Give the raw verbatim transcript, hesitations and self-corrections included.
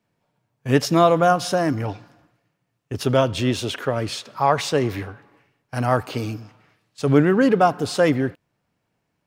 It's not about Samuel. It's about Jesus Christ, our Savior and our King. So when we read about the Savior,